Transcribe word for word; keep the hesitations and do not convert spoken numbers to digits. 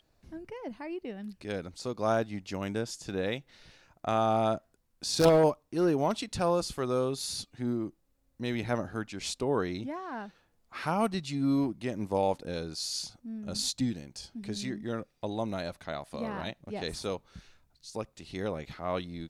I'm good. How are you doing? Good. I'm so glad you joined us today. Uh, so, Ilya, why don't you tell us, for those who maybe haven't heard your story, yeah, how did you get involved as mm. a student? Because mm-hmm. you're, you're an alumni of Chi Alpha, yeah. right? Okay, yes. So I'd just like to hear like how you